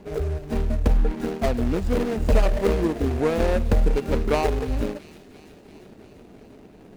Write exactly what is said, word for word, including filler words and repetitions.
And misery and suffering will be worse to the God.